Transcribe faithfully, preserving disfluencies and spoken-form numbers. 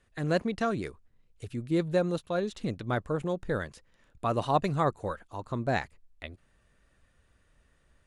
And let me tell you, if you give them the slightest hint of my personal appearance, by the hopping harcourt, I'll come back and